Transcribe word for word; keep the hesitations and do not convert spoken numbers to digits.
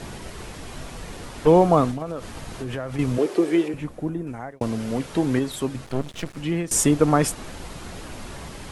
Ô, mano, mano, eu já vi muito vídeo de culinária, mano, muito mesmo, sobre todo tipo de receita, mas